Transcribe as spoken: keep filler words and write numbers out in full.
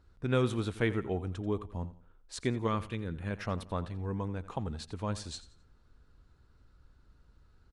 The nose was a favorite organ to work upon. Skin grafting and hair transplanting were among their commonest devices.